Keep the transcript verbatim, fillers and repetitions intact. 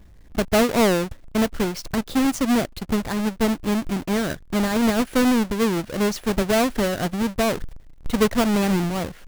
But though old, and a priest, I can submit to think I have been in an error, and I now firmly believe it is for the welfare of you both to become man and wife.